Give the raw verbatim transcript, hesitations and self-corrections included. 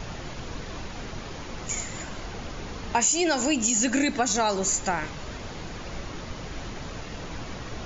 Афина, выйди из игры, пожалуйста.